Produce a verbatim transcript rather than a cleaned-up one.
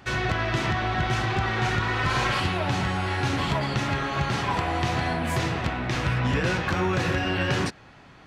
Yeah, go ahead.